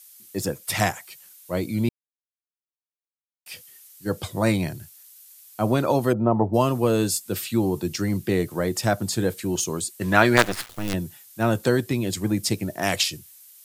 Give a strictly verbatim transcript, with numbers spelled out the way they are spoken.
is attack, right? You need your plan. I went over number one was the fuel, the dream big, right? Tap into that fuel source. And now you have this plan. Now the third thing is really taking action.